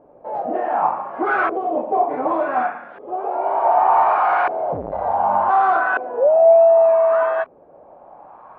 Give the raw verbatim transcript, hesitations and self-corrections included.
Yeah! Where the motherfucking hood at?